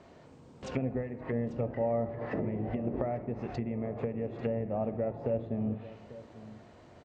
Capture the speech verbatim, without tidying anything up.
It's been a great experience so far. I mean, getting to practice at T D Ameritrade yesterday, the autograph session,